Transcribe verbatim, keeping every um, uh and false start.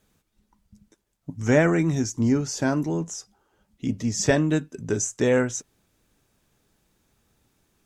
Wearing his new sandals, he descended the stairs.